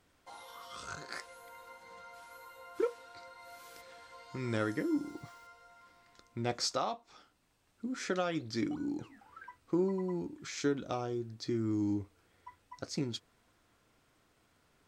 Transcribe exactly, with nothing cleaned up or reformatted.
And there we go. Next up, who should I do? Who should I do? That seems...